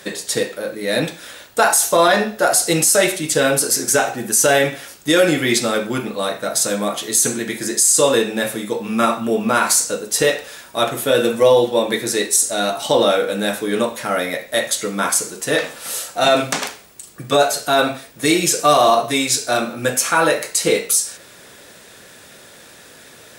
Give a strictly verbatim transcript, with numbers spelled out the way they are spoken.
bit tip at the end. That's fine, that's in safety terms, that's exactly the same. The only reason I wouldn't like that so much is simply because it's solid and therefore you've got ma more mass at the tip. I prefer the rolled one because it's uh, hollow and therefore you're not carrying extra mass at the tip. Um, but um, these are these um, metallic tips